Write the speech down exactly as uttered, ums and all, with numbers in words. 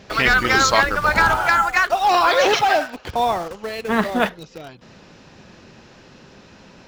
Oh my god, oh my god, oh my god, oh my god, oh my god! Oh, I got hit by a car, a random car from the side.